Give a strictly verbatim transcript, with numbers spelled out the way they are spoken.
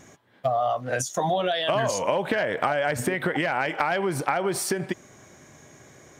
Um, that's from what I understand. Oh, okay. I, I think, yeah, I, I was, I was Cynthia.